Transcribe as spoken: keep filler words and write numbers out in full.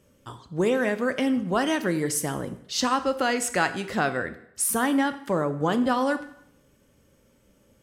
Wherever and whatever you're selling, Shopify's got you covered. Sign up for a one dollar